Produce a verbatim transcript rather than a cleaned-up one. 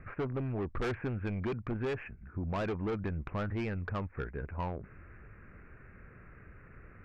of them were persons in good position who might have lived in plenty and comfort at home.